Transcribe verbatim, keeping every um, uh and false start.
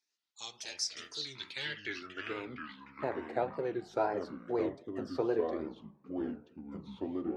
Objects, including the characters in the game, have a calculated size, weight, and solidity.